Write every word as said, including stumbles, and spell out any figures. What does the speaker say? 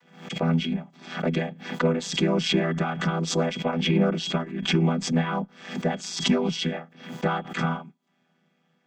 Bongino. Again, go to Skillshare.com slash Bongino to start your two months now. That's Skillshare dot com.